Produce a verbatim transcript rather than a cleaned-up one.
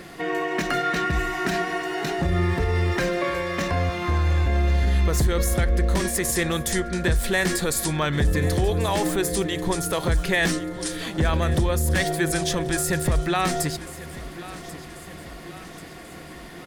Was für abstrakte Kunst, ich seh nur einen Typen, der flennt. Hörst du mal mit den Drogen auf, wirst du die Kunst auch erkennen. Ja Mann, du hast recht, wir sind schon ein bisschen verbrannt. Ich